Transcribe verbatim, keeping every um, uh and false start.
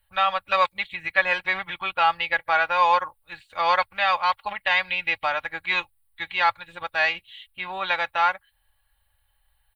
अपना मतलब अपनी फिजिकल हेल्थ पे भी बिल्कुल काम नहीं कर पा रहा था, और इस और अपने आप आप को भी टाइम नहीं दे पा रहा था, क्योंकि क्योंकि आपने जैसे बताया ही कि वो लगातार